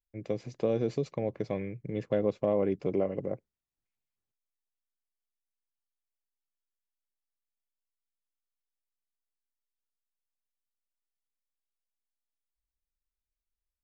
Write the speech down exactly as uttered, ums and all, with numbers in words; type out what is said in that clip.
Entonces todos esos como que son mis juegos favoritos, la verdad.